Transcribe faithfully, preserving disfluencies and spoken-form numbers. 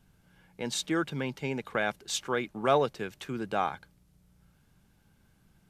and steer to maintain the craft straight relative to the dock.